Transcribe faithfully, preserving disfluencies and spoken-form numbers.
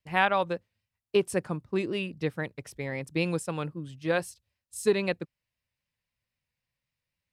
had all the, it's a completely different experience being with someone who's just sitting at the